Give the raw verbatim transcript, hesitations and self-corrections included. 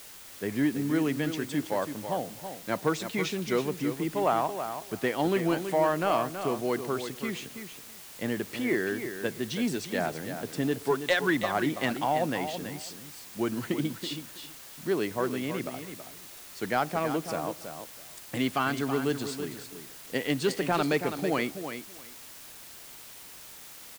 They didn't really venture too far from home. Now, persecution drove a few people out, but they only went far enough to avoid persecution. And it appeared that the Jesus gathering, attended for everybody and all nations, would reach really hardly anybody. So God kind of looks out, and he finds a religious leader. And just to kind of make a point,